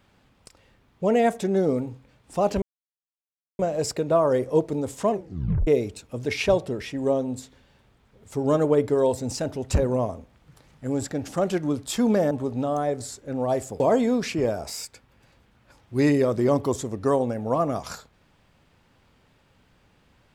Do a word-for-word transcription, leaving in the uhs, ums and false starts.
One afternoon, Fatima Eskandari opened the front gate of the shelter she runs for runaway girls in central Tehran and was confronted with two men with knives and rifles. "Who are you?" she asked. "We are the uncles of a girl named Ranach."